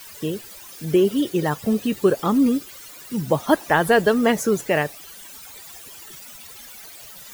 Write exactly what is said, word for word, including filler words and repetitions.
कि देही इलाकों की पुरअमनी बहुत ताज़ा दम महसूस कराती।